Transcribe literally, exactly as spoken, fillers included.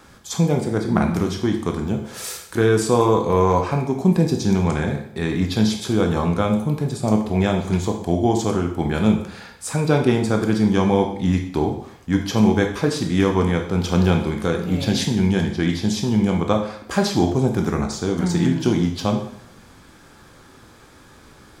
성장세가 지금 만들어지고 있거든요. 그래서 어, 한국콘텐츠진흥원의 이천십칠 년 연간 콘텐츠 산업 동향 분석 보고서를 보면은 상장 게임사들의 지금 영업이익도 육천오백팔십이억 원이었던 전년도, 그러니까 네. 이천십육 년이죠. 이천십육 년보다 팔십오 퍼센트 늘어났어요. 그래서 음. 일조 이천